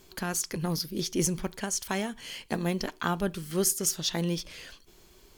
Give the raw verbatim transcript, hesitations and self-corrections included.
Podcast, genauso wie ich diesen Podcast feiere. Er meinte, aber du wirst es wahrscheinlich